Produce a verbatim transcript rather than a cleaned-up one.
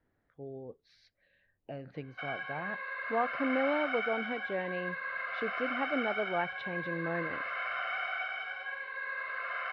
ports and things like that. While Camilla was on her journey, she did have another life-changing moment.